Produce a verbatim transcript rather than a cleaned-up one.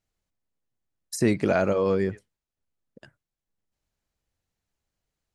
Sí, claro, obvio.